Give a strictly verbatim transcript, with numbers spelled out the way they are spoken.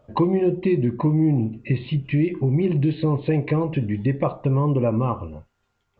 La communauté de communes est située au mille deux cent cinquante du département de la Marne.